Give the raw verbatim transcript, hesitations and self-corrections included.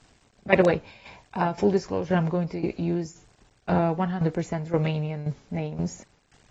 By the way, uh, full disclosure, I'm going to use one hundred percent uh, Romanian names.